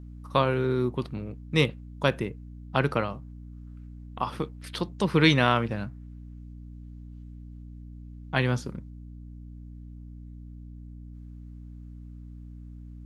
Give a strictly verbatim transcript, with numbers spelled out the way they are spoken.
かることもね、こうやってあるから、あ、ふ、ちょっと古いな、みたいな、ありますよね。